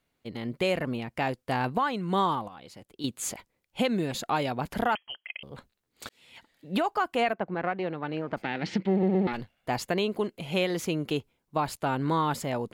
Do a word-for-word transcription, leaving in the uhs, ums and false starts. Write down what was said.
termiä käyttää vain maalaiset itse. He myös ajavat ratalla. Joka kerta, kun me Radio Novan iltapäivässä puhutaan tästä niin kuin Helsinki vastaan maaseutu,